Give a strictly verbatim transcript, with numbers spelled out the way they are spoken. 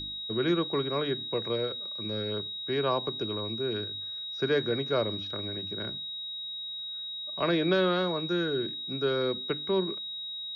வெளியுறவு கொள்கையினால ஏற்படுற அந்த பேர் ஆபத்துகளை வந்து சரியாக கணிக்க ஆரம்பிச்சிட்டாங்கன்னு நினைக்கிறேன். ஆனால் என்ன வந்து இந்த பெற்றோர்